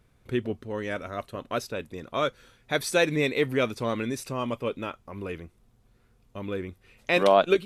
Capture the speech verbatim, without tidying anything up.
people pouring out at halftime. I stayed at the end. I have stayed in the end every other time, and this time I thought, nah, I'm leaving. I'm leaving. And right. look,